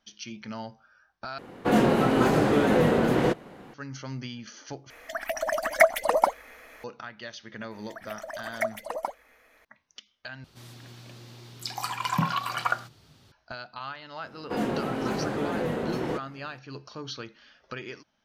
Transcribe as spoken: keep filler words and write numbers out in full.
cheek and all. Uh, suffering from the foot, but I guess we can overlook that. Um, and uh, eye, and I like the little, it looks like a light blue around the eye if you look closely, but it, it